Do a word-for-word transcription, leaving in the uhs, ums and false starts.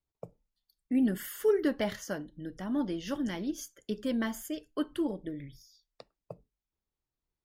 Une foule de personnes, notamment des journalistes, étaient massées autour de lui.